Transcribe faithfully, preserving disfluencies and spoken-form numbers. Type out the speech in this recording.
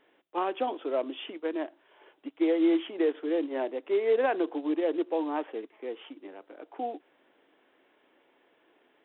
ဘာကြောင့်ဆိုတာမရှိဘဲနဲ့ဒီ K I A ရှိတယ်ဆိုတဲ့နေရာတဲ့ K I A ကလည်းကိုယ်ကိုယ်ရဲ့နှစ်ပေါင်း၅၀တကယ်ရှိနေတာပဲအခု